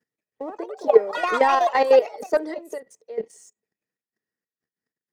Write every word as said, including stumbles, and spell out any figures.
Well, thank you. Yeah, I sometimes it's it's